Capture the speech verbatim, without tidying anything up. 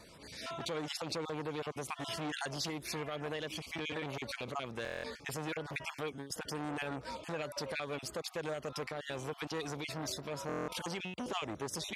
Wczoraj nie dowierzał do samych chwil, a dzisiaj przeżywamy najlepsze chwile w życiu, naprawdę. Jestem związany z Staczeninem, tyle lat czekałem, sto cztery lata czekania, zrobiliśmy mistrzostwo, przechodzimy do historii, to jest coś